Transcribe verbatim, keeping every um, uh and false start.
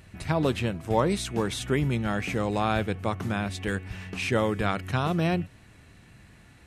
intelligent voice. We're streaming our show live at buckmaster show dot com and